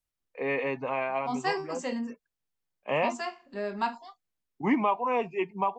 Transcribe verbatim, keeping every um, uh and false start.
et, et à la Français Maison ou Blanche. c'est le Hein? français? Le Macron? Oui, Macron est, et Macron